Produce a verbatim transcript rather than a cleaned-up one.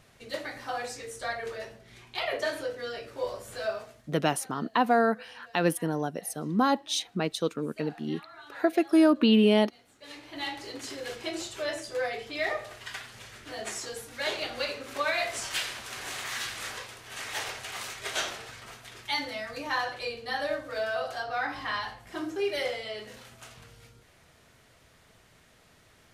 Different colors to get started with, and it does look really cool. So the best mom ever. I was going to love it so much. My children were going to be perfectly obedient. It's going to connect into the pinch twist right here. And it's just ready and waiting for it. And there we have another row of our hat completed.